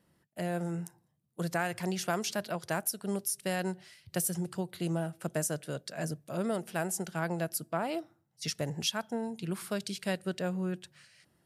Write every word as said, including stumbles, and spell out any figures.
ähm, oder da kann die Schwammstadt auch dazu genutzt werden, dass das Mikroklima verbessert wird. Also Bäume und Pflanzen tragen dazu bei. Sie spenden Schatten, die Luftfeuchtigkeit wird erhöht.